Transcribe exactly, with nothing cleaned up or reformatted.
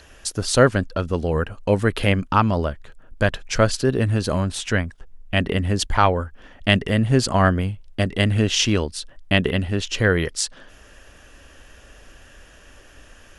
The servant of the Lord overcame Amalek, but trusted in his own strength, and in his power, and in his army, and in his shields, and in his chariots.